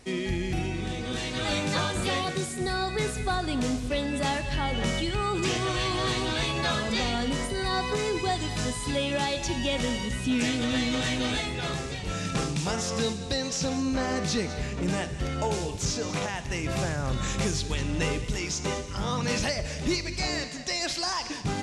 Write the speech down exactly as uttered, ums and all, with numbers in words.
Outside the snow is falling and friends are calling you. Come on, it's lovely weather for a sleigh ride together with you. There must have been some magic in that old silk hat they found, 'cause when they placed it on his head, he began to dance like